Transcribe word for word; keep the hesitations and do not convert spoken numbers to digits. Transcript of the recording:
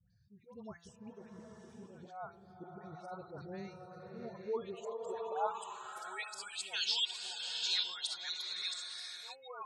Tudo uma estuda que já organizada também, um apoio de todos os lados.